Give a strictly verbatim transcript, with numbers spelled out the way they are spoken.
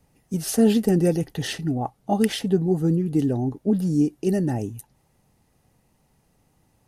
Il s'agit d'un dialecte chinois enrichi de mots venus des langues oudihé et nanaï.